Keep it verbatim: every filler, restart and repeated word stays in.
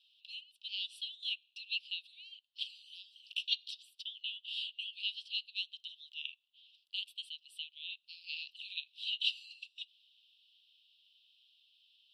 ones, but also, like, did we cover it? I just don't know. No, we have to talk about the double date. That's this episode, right? Okay. Okay.